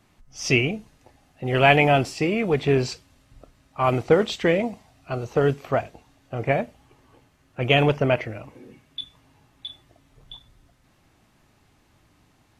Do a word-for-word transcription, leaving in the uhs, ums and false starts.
C, and you're landing on C, which is on the third string, on the third fret, okay? Again with the metronome.